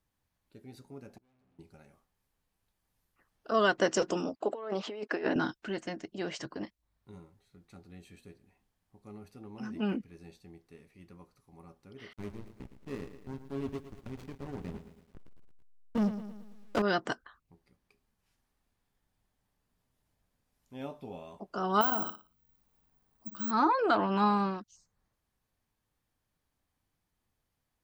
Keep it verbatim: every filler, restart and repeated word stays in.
逆にそこまでやっていかないわ。わかった。ちょっともう心に響くようなプレゼント用意しとくね。うん、ちゃんと練習しといてね。他の人の前で一回プレゼンしてみて、うん、フィードバックとかもらった上で書いてみて、本当にできたりしてからも練習。うん。わかった。オッケーオッケー。ね、あとは他は、他なんだろうな。